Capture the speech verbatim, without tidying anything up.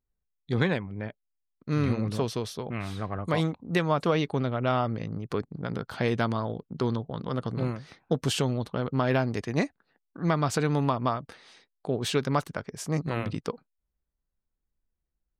読めないもんね。うん、そうそうそう。うん、なかなか。まあ、でも、とはいえ、こう、なんかラーメンに、なんだ、替え玉を、どうのこうの、なんかの、オプションをとか、まあ、選んでてね。まあまあ、それもまあまあ、こう、後ろで待ってたわけですね、のんびりと。